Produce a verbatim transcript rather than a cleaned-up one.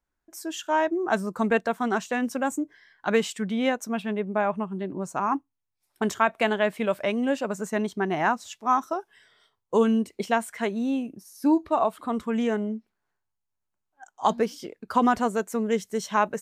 zu schreiben, also komplett davon erstellen zu lassen. Aber ich studiere ja zum Beispiel nebenbei auch noch in den U S A und schreibe generell viel auf Englisch, aber es ist ja nicht meine Erstsprache. Und ich lasse K I super oft kontrollieren, ob ich Kommatasetzung richtig habe.